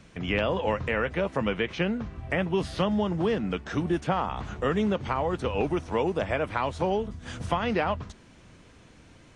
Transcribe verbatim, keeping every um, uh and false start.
Danielle or Erica from eviction? And will someone win the coup d'etat, earning the power to overthrow the head of household? Find out